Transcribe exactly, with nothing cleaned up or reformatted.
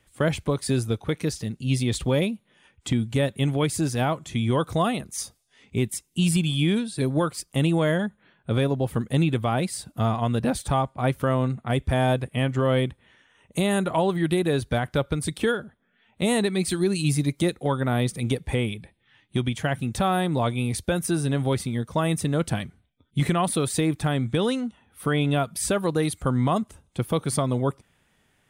FreshBooks is the quickest and easiest way to get invoices out to your clients. It's easy to use. It works anywhere, available from any device uh, on the desktop, iPhone, iPad, Android, and all of your data is backed up and secure. And it makes it really easy to get organized and get paid. You'll be tracking time, logging expenses, and invoicing your clients in no time. You can also save time billing, freeing up several days per month to focus on the work.